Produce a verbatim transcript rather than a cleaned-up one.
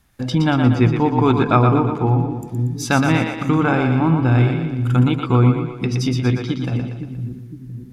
Latina mezepoko de Eŭropo, same pluraj mondaj kronikoj estis verkitaj.